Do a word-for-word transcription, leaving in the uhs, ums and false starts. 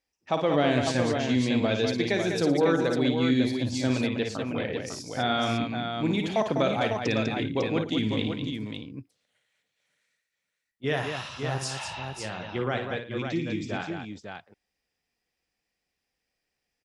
help everybody understand what you mean by this, because it's a word that we use in so many different ways. Um, when you talk about identity, what, what do you mean? What do you mean? Yeah, yeah, yeah, that's, that's, yeah, you're right, but we do use that.